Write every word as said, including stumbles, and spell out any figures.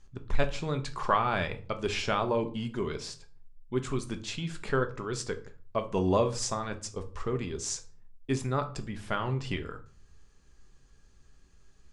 the petulant cry of the shallow egoist, which was the chief characteristic of the love sonnets of Proteus, is not to be found here.